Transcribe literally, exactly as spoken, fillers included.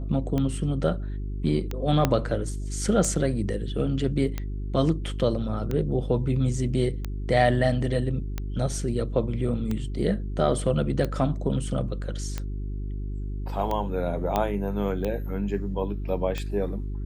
yapma konusunu da bir ona bakarız. Sıra sıra gideriz. Önce bir balık tutalım abi. Bu hobimizi bir değerlendirelim. Nasıl yapabiliyor muyuz diye. Daha sonra bir de kamp konusuna bakarız. Tamamdır abi. Aynen öyle. Önce bir balıkla başlayalım.